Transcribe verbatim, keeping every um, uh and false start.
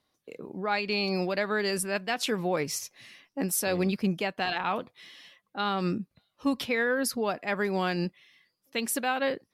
writing, whatever it is, that that's your voice. And so mm. when you can get that out, um, who cares what everyone thinks about it?